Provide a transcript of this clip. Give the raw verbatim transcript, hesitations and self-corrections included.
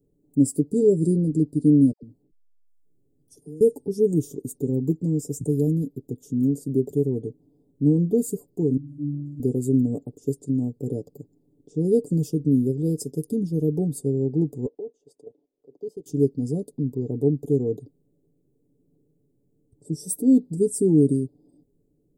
Наступило время для перемен. Человек уже вышел из первобытного состояния и подчинил себе природу, но он до сих пор не разумного общественного порядка. Человек в наши дни является таким же рабом своего глупого общества, как тысячи лет назад он был рабом природы. Существуют две теории,